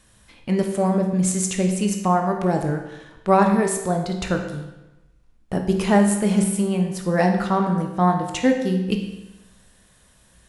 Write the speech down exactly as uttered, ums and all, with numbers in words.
in the form of Missus Tracy's farmer brother, brought her a splendid turkey. But because the Hessians were uncommonly fond of turkey, it